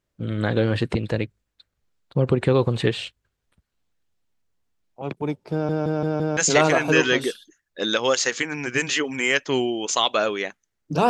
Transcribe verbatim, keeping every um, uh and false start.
উম, আগামী মাসের তিন তারিখ। তোমার পরীক্ষা কখন শেষ? هو البوليكا. الناس لا شايفين لا ان حلو ال- فشخ. اللي هو شايفين ان دينجي امنياته صعبة قوي يعني. لا